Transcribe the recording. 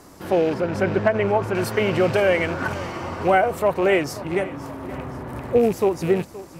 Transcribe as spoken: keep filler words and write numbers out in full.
falls, and so depending what sort of speed you're doing and where the throttle is, you get all sorts of